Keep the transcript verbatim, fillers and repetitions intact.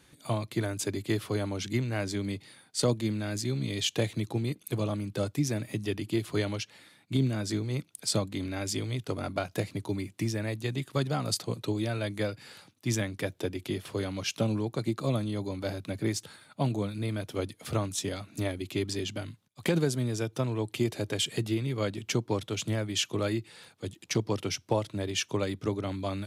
A kilencedik évfolyamos gimnáziumi, szakgimnáziumi és technikumi, valamint a tizenegyedik évfolyamos gimnáziumi, szakgimnáziumi, továbbá technikumi tizenegyedik vagy választható jelleggel tizenkettedik évfolyamos tanulók, akik alanyi jogon vehetnek részt angol, német vagy francia nyelvi képzésben. A kedvezményezett tanulók kéthetes egyéni vagy csoportos nyelviskolai vagy csoportos partneriskolai programban